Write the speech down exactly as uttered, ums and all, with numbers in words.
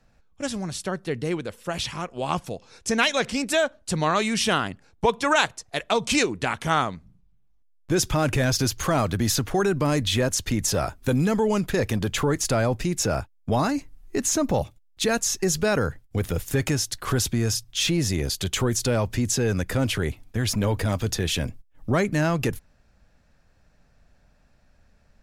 Who doesn't want to start their day with a fresh, hot waffle? Tonight, La Quinta, tomorrow you shine. Book direct at L Q dot com. This podcast is proud to be supported by Jets Pizza, the number one pick in Detroit-style pizza. Why? It's simple. Jets is better. With the thickest, crispiest, cheesiest Detroit-style pizza in the country, there's no competition. Right now, get